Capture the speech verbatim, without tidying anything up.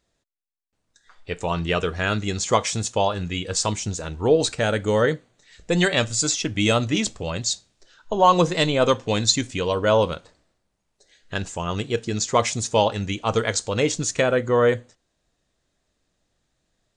If, on the other hand, the instructions fall in the assumptions and roles category, then your emphasis should be on these points, along with any other points you feel are relevant. And finally, if the instructions fall in the other explanations category,